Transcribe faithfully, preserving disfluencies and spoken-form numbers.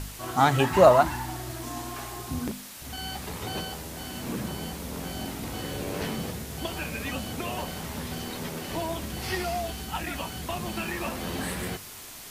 ආ හිතුවා.